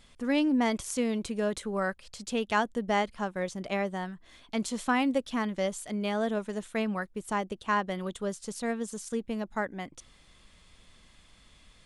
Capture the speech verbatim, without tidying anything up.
Thring meant soon to go to work, to take out the bed covers and air them, and to find the canvas and nail it over the framework beside the cabin which was to serve as a sleeping apartment.